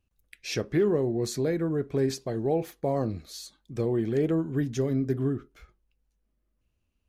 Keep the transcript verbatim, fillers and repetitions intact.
Shapiro was later replaced by Rolf Barnes, though he later rejoined the group.